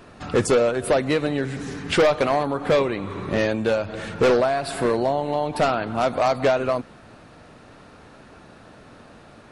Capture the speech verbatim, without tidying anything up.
It's a, it's like giving your truck an armor coating, and uh, it'll last for a long, long time. I've, I've got it on.